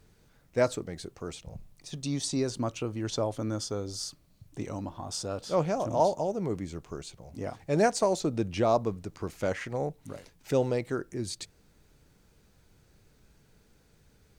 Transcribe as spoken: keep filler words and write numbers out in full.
That's what makes it personal. So do you see as much of yourself in this as the Omaha set? Oh, hell, all, all the movies are personal. Yeah. And that's also the job of the professional right. filmmaker is to